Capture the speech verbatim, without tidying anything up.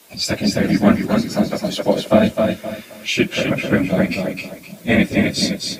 Second, everyone who wasn't on Spotify should pretty much bring back anything. It's